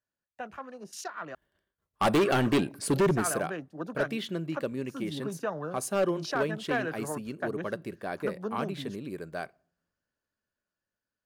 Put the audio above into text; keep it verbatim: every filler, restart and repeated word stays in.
但他们那个下梁。అదే ஆண்டில் சுதீர் மிஸ்ரா பிரதீஷ் நந்தி கம்யூனிகேஷன்ஸ் ஹசாரோன் குவைன்ஷெயின் ஐசியின் ஒரு படத்திற்காக ஆடிஷனில் இருந்தார்.